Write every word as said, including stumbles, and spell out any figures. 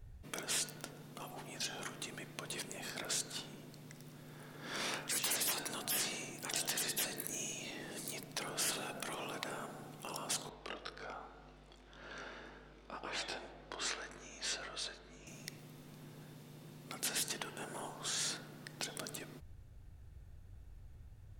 Prst a uvnitř hrudi mi podivně chrastí. čtyřicet nocí a čtyřicet dní nitro své prohledám a lásku protkám. A až ten poslední se rozední, na cestě do Emaus třeba tě